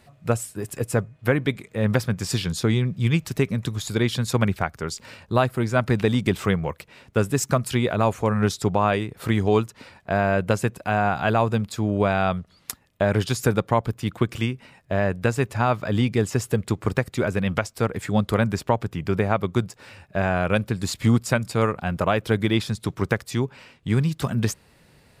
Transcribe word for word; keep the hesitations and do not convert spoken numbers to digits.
That's it's, it's a very big investment decision. So you you need to take into consideration so many factors. Like, for example, the legal framework. Does this country allow foreigners to buy freehold? Uh, does it uh, allow them to um, uh, register the property quickly? Uh, does it have a legal system to protect you as an investor if you want to rent this property? Do they have a good uh, rental dispute center and the right regulations to protect you? You need to understand